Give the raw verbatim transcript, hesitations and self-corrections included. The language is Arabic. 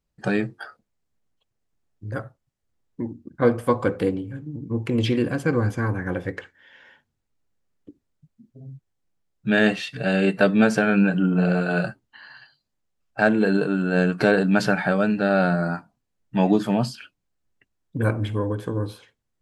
طيب. لا، حاول تفكر تاني، يعني ممكن نشيل الأسد وهساعدك على فكرة. ماشي. آه، طب مثلا ال- هل ال- ال- الك- مثلا الحيوان ده موجود في مصر؟ لا، مش موجود في مصر.